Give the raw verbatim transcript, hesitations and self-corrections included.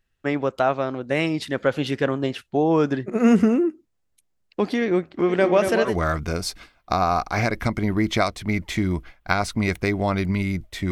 Também botava no dente, né, pra fingir que era um dente podre. Uhum. O que o, o negócio era aware of this. Uh, I had a company reach out to me to ask me if they wanted me to